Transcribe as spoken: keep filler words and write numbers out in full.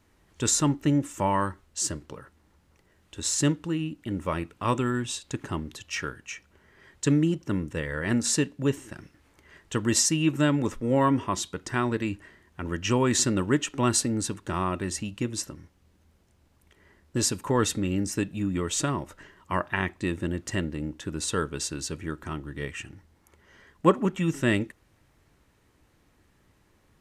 to something far simpler, to simply invite others to come to church, to meet them there and sit with them, to receive them with warm hospitality and rejoice in the rich blessings of God as He gives them. This, of course, means that you yourself are active in attending to the services of your congregation. What would you think